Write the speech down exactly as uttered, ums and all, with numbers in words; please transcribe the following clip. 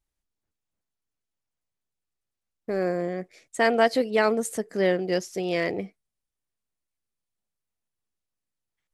Hı. Sen daha çok yalnız takılıyorum diyorsun yani.